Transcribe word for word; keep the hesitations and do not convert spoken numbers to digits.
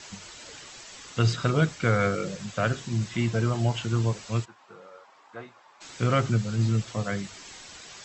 بس خلي بالك، آه، انت عرفت ان في تقريبا ماتش ليفر يونايتد آه، جاي. ايه رايك نبقى ننزل نتفرج عليه؟